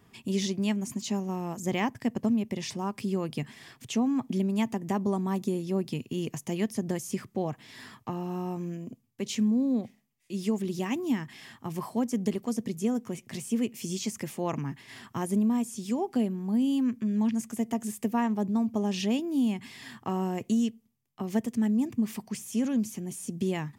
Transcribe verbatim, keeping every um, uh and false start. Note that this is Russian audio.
ежедневно сначала зарядкой, потом я перешла к йоге. В чем для меня тогда была магия йоги и остается до сих пор. Почему ее влияние выходит далеко за пределы красивой физической формы. Занимаясь йогой, мы, можно сказать так, застываем в одном положении, и в этот момент мы фокусируемся на себе.